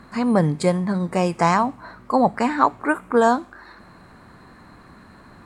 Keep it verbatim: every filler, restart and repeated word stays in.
thấy mình trên thân cây táo có một cái hốc rất lớn.